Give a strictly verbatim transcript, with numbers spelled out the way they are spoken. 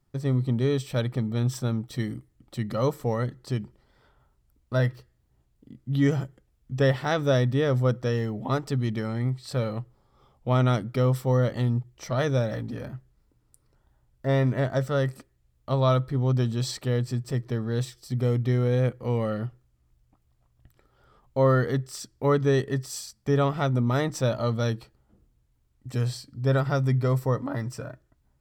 the thing we can do is try to convince them to to go for it. To like you, they have the idea of what they want to be doing, so why not go for it and try that idea? And I feel like a lot of people, they're just scared to take the risk to go do it, or or it's or they it's they don't have the mindset of like just they don't have the go for it mindset.